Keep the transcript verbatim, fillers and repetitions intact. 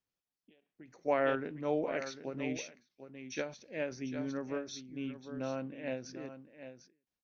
required no explanation, just as the universe needs none as it